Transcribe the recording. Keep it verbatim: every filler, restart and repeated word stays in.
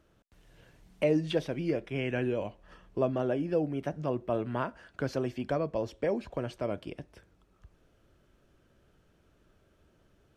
Ell ja sabia què era allò, la maleïda humitat del palmar que se li ficava pels peus quan estava quiet.